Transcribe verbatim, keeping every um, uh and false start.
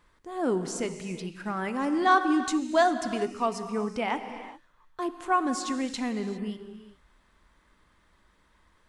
"No," said Beauty, crying. "I love you too well to be the cause of your death. I promise to return in a week."